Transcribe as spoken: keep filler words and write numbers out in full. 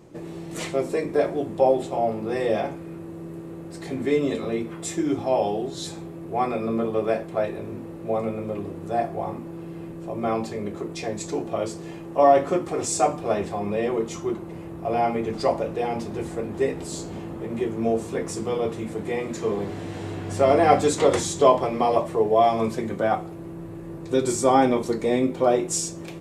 I think that will bolt on there. It's conveniently two holes, one in the middle of that plate and one in the middle of that one for mounting the quick change tool post. Or I could put a subplate on there which would allow me to drop it down to different depths and give more flexibility for gang tooling. So now I've just got to stop and mull it for a while and think about the design of the gang plates